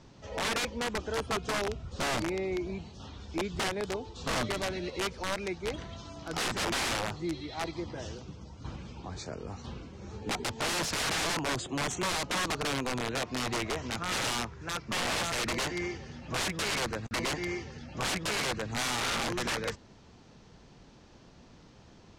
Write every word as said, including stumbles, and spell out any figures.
और एक मैं बकरा सोचा हूँ, ये ईद ईद जाने दो, उसके बाद एक और लेके जी जी आर के पे आएगा। माशाल्लाह मोस्टली आता है बकरे इनको मिल रहे अपने एरिया के साइड के। हाँ